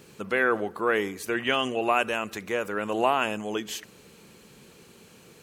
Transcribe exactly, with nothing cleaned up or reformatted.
The bear will graze, their young will lie down together, and the lion will eat